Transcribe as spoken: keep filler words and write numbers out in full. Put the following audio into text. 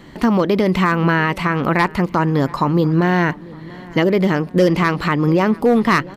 ทั้งหมดได้เดินทางมาทางรัฐทางตอนเหนือของเมียนมาแล้วก็ได้เดินทางเดินทางผ่านเมืองย่างกุ้งค่ะ